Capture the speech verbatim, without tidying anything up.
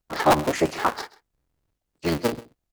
它不是茶，这种